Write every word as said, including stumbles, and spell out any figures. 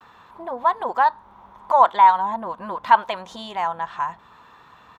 หนูว่าหนูก็โกรธแล้วนะคะหนูหนูทำเต็มที่แล้วนะคะ